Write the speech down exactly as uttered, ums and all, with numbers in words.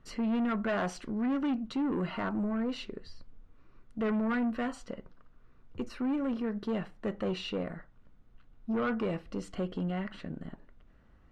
who you know best really do have more issues. They're more invested. It's really your gift that they share. Your gift is taking action then.